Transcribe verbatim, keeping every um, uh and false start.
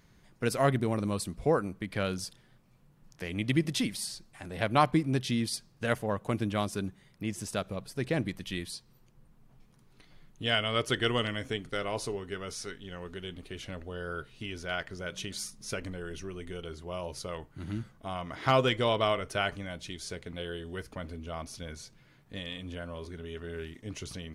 But it's arguably one of the most important because they need to beat the Chiefs, and they have not beaten the Chiefs. Therefore, Quentin Johnston needs to step up so they can beat the Chiefs. Yeah, no, that's a good one, and I think that also will give us, you know, a good indication of where he is at, because that Chiefs secondary is really good as well. So, mm-hmm. um, how they go about attacking that Chiefs secondary with Quentin Johnston is, in general, is going to be very interesting